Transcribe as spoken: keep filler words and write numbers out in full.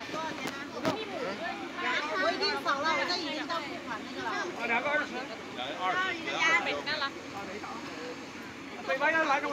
多少钱呢？我已经扫了，我这已经到付款那个了。啊，两个二十，两个二十，一个鸭，每个了。北方鸭来中。